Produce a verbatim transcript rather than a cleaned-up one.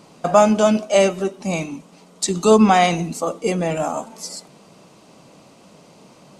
abandoned everything to go mining for emeralds.